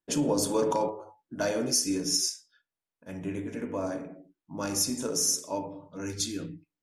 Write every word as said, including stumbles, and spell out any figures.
The statue was the work of Dionysius and dedicated by Misitheus of Rhegium.